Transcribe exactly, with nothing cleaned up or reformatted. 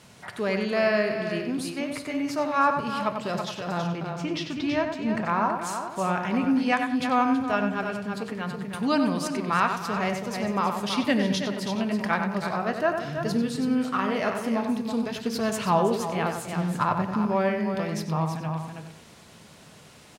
aktuelle Lebensweg, den ich so habe. Ich habe zuerst äh, Medizin studiert in Graz, vor einigen Jahren schon. Dann habe ich den sogenannten Turnus gemacht. So heißt das, wenn man auf verschiedenen Stationen im Krankenhaus arbeitet. Das müssen alle Ärzte machen, die zum Beispiel so als Hausärztin arbeiten wollen. Da ist man auf einer